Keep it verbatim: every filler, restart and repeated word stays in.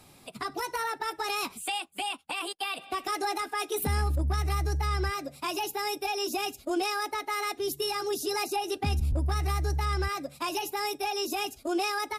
Aponta lá pra Coreia. C V R quer tacado é da facção. O quadrado tá armado, é gestão inteligente. O Meota tá na pista e a mochila cheia de pente. O quadrado tá armado, é gestão inteligente. O Meota